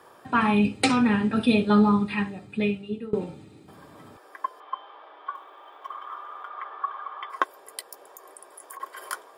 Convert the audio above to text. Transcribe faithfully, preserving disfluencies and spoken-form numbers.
ไปเท่านั้นโอเคเราลองทำแบบเพลงนี้ดู